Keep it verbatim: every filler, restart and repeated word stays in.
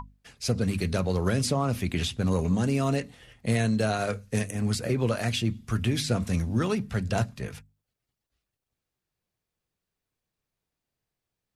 something he could double the rents on if he could just spend a little money on it, and uh, and was able to actually produce something really productive.